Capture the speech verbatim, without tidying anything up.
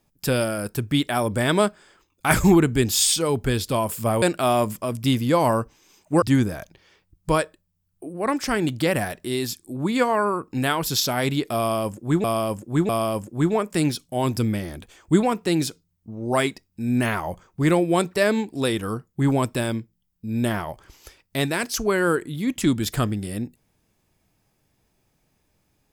to to beat Alabama, I would have been so pissed off if I was of of D V R were to do that. But what I'm trying to get at is we are now a society of we of we of we want things on demand. We want things right now. We don't want them later. We want them now. And that's where YouTube is coming in.